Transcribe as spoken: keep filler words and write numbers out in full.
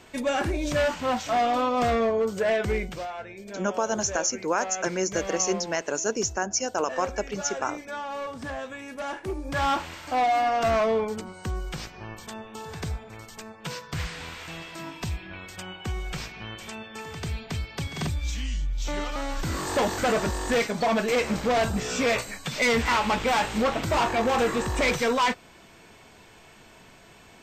No poden estar situats a més de tres-cents metres de distància de la porta principal. So fed up and sick, I'm vomiting it and blood and shit in and out my gut. What the fuck, I wanna just take your life.